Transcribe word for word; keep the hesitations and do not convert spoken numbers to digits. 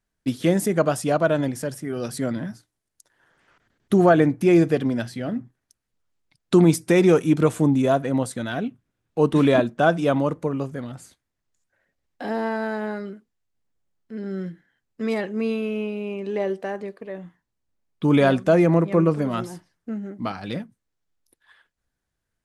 Inteligencia y capacidad para analizar situaciones, tu valentía y determinación, tu misterio y profundidad emocional, o tu lealtad y amor por los demás. Ah, mm, mi, al- mi lealtad, yo creo. Tu Y, lealtad am- y amor y por amor los por los demás. demás. Ujú. Vale.